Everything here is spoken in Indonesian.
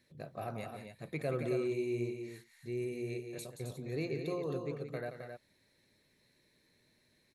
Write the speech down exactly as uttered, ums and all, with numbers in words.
nggak paham ya. Tapi kalau di di S O P sendiri itu lebih kepada